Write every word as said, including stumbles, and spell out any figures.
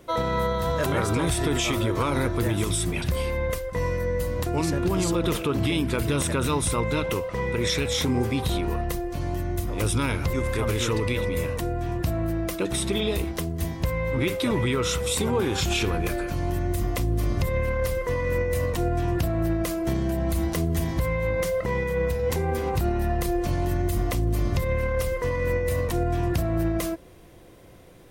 Эрнесто Че Гевара победил смерть. Он понял это в тот день, когда сказал солдату, пришедшему убить его: «Я знаю, ты пришел убить меня. Так стреляй, ведь ты убьешь всего лишь человека».